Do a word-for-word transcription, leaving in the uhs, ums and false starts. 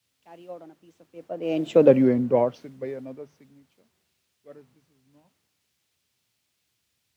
carry out on a piece of paper. They ensure that you endorse it by another signature, whereas this is not.